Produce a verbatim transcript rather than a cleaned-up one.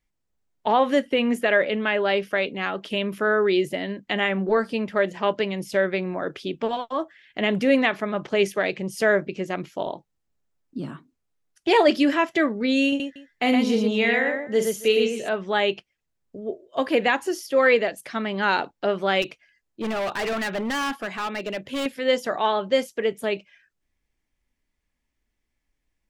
all the things that are in my life right now came for a reason, and I'm working towards helping and serving more people. And I'm doing that from a place where I can serve because I'm full. Yeah. Yeah. Like you have to re-engineer the space of like, okay, that's a story that's coming up of like, you know, I don't have enough, or how am I going to pay for this, or all of this? But it's like,